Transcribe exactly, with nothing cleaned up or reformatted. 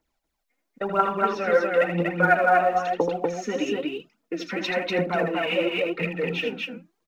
The well-preserved and revitalized Old City is protected by the Hague Convention.